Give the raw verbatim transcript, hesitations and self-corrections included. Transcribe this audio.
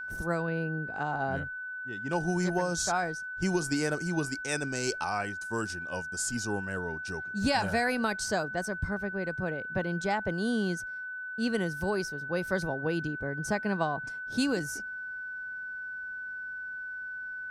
throwing. Uh, yeah. yeah, you know who he was? Stars. He was the anim- he was the anime-ized version of the Cesar Romero Joker. Yeah, yeah, very much so. That's a perfect way to put it. But in Japanese, even his voice was way, first of all, way deeper, and second of all, he was.